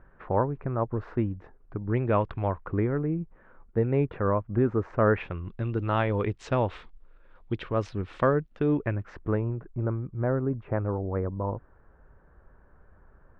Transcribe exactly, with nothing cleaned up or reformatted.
For we can now proceed to bring out more clearly the nature of this assertion and denial itself, which was referred to and explained in a merely general way above.